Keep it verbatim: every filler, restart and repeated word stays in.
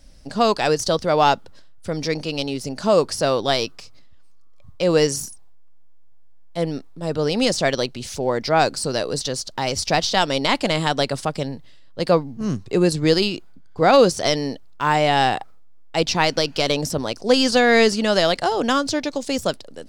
Coke, I would still throw up from drinking and using Coke. So like it was, and my bulimia started like before drugs. So that was just, I stretched out my neck and I had like a fucking, like a, hmm. it was really gross. And I, uh, I tried like getting some like lasers, you know, they're like, oh, non-surgical facelift.